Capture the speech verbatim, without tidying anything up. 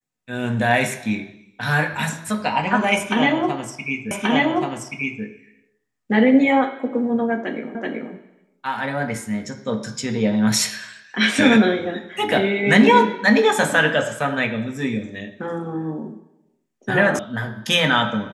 うん、大好き。あ、あ、そっか、あれも大好あ、きだな、多あれも、分シリーズ。あれも、多分シリーズ。ナルニア国物語を、あたりを。あ、あれはですね、ちょっと途中でやめました。あ、そうなんや。なんか、何を、ええ何が刺さるか刺さんないかむずいよね。ー、ああ。じあれは、ゃあ、なっけえなと思っ